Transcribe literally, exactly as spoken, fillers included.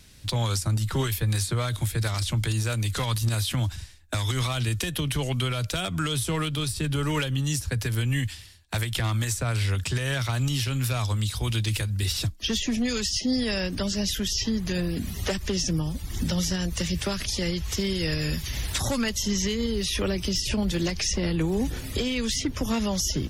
Tant syndicaux, F N S E A, Confédération Paysanne et Coordination Rurale étaient autour de la table. Sur le dossier de l'eau, la ministre était venue avec un message clair. Annie Genevard au micro de D quatre B. Je suis venue aussi euh, dans un souci de, d'apaisement, dans un territoire qui a été euh, traumatisé sur la question de l'accès à l'eau et aussi pour avancer.